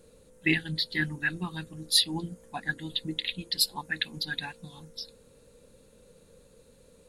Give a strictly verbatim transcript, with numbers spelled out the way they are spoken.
Während der Novemberrevolution war er dort Mitglied des Arbeiter- und Soldatenrats.